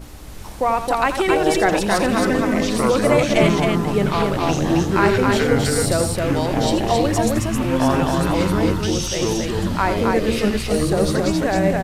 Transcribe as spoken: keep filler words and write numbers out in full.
crop top. I can't even describe it. You just look at it and, and be an awe with it. I think she's so, so cool. She always has this on, on, always wearing cool space. I think this one is so, so good.